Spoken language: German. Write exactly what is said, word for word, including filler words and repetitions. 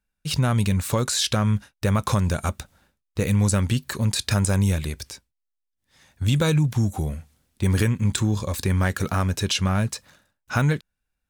gleichnamigen Volksstamm der Makonde ab, der in Mosambik und Tansania lebt. Wie bei Lubugo, dem Rindentuch, auf dem Michael Armitage malt, handelt